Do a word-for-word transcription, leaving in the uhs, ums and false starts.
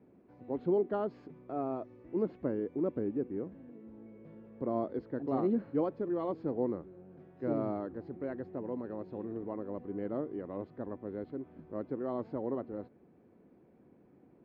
En qualsevol cas, uh, una, una paella, tio. Però és que, clar, jo vaig arribar a la segona, que, sí. que sempre hi ha aquesta broma que la segona és més bona que la primera, i ara les que refregeixen, però vaig arribar a la segona, vaig haver